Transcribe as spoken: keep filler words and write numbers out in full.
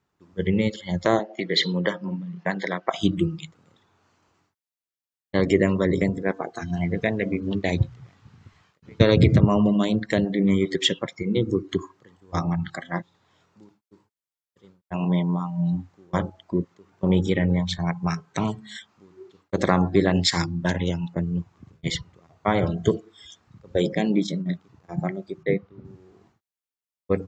Dubber ini ternyata tidak semudah membalikkan telapak hidung gitu. Kalau kita membalikkan telapak tangan itu kan lebih mudah gitu. Tapi kalau kita mau memainkan dunia YouTube seperti ini butuh perjuangan keras, butuh yang memang kuat, butuh pemikiran yang sangat matang, butuh keterampilan sabar yang penuh. Apa ya untuk kebaikan di channel kita. Kalau kita itu buat